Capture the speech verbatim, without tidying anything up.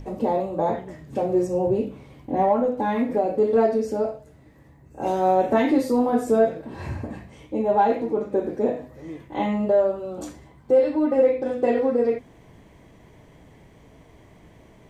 I'm carrying back from this movie, and I want to thank uh, Dilraju sir. Uh, thank you so much, sir, in the vibe கொடுத்ததுக்கு. And um, Telugu director, Telugu director.